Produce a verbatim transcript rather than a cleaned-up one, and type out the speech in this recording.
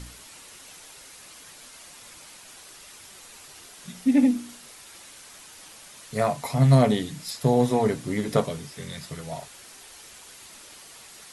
いや、かなり想像力豊かですよね、それは。